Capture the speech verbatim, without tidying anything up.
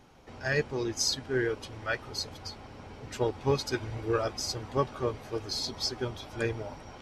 Apple is superior to Microsoft. The troll posted and grabbed some popcorn for the subsequent flame war.